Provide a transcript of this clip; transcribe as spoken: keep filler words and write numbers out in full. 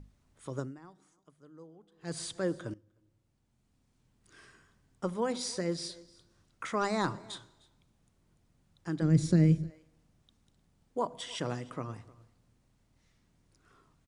For the mouth of the Lord has spoken. A voice says, cry out. And I say, what shall I cry?